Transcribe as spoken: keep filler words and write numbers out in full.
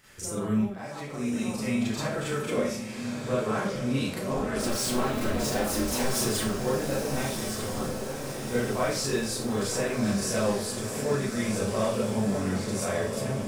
The room magically maintains your temperature of choice, but our unique owners of Swan thermostats in Texas reported that the magic store, their devices were setting themselves to four degrees above the homeowner's desired temperature.